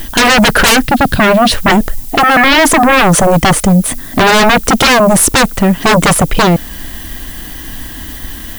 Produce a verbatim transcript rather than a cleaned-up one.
I heard the crack of a carter's whip, and the noise of wheels in the distance, and when I looked again the spectre had disappeared.